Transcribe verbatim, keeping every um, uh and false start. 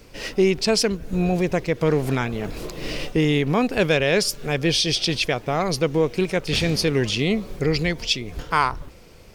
I czasem mówię takie porównanie. I Mount Everest, najwyższy szczyt świata, zdobyło kilka tysięcy ludzi różnej płci. A